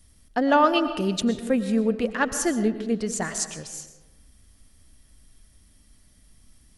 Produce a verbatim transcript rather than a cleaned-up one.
A long engagement for you would be absolutely disastrous.